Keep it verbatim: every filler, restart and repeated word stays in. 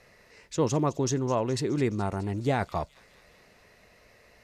Se on sama kuin sinulla olisi ylimääräinen jääkaappi.